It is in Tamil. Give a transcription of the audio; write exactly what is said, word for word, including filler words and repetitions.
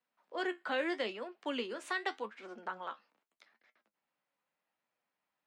ஒரு கழுதையும் புலியும் சண்டை போட்டுட்டு இருந்தாங்களாம்.